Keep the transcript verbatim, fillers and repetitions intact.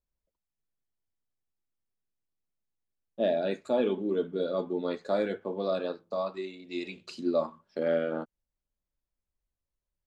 Eh, il Cairo pure, beh, vabbè, ma il Cairo è proprio la realtà dei, dei ricchi là. Cioè,